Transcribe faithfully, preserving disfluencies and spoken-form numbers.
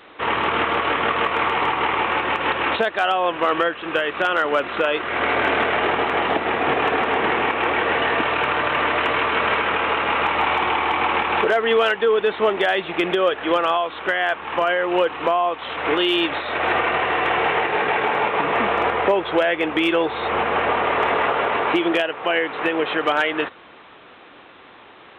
Check out all of our merchandise on our website. Whatever you want to do with this one, guys, you can do it. You want to haul scrap, firewood, mulch, leaves, Volkswagen Beetles. Even got a fire extinguisher behind this.